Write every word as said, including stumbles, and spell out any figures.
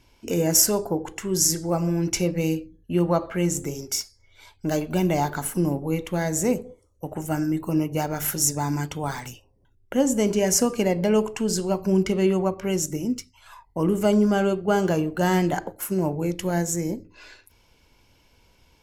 eyasooka okutuuzibwa mu ntebe y'obwa pulezidenti nga Uganda yakafuna obwetwaze okuva mu mikono gy'abafuzi b'amatwale. Pulezidenti yasookera ddala okutuuzibwa ku ntebe y'obwa pulezidenti oluvannyuma lw'eggwanga Uganda okufuna obwetwaze